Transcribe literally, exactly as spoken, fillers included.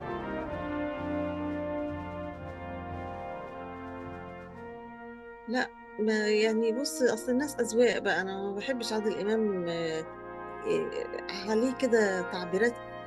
لا، ما يعني بص، اصل الناس اذواق بقى، انا ما بحبش عادل امام. آه، آه، عليه كده تعبيرات